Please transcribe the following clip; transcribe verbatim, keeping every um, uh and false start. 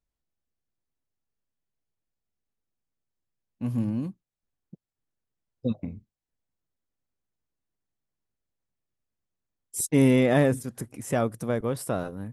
Uhum. Sim. Sim, é, se, tu- se é algo que tu vai gostar, né?